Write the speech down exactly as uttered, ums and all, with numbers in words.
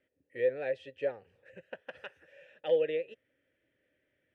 原来是这样啊！我连